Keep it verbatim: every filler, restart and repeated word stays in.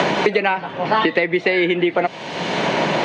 Diyan na, si Tevi say hindi pa na